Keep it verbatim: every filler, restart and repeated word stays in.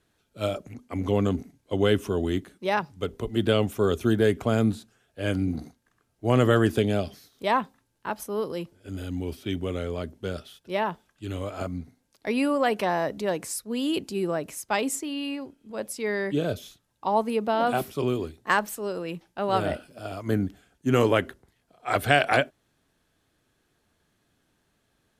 uh, I'm going to, away for a week. Yeah. But put me down for a three-day cleanse and one of everything else. Yeah, absolutely. And then we'll see what I like best. Yeah. You know, I'm... Are you like a, do you like sweet? Do you like spicy? What's your... Yes. All the above? Absolutely. Absolutely. I love yeah. it. Uh, I mean, you know, like I've had... I,